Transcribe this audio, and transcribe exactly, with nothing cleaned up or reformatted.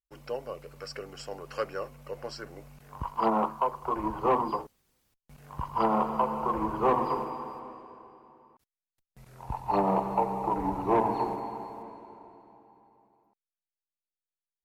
Bout de temps, bah, parce qu'elle me semble très bien. Qu'en pensez-vous?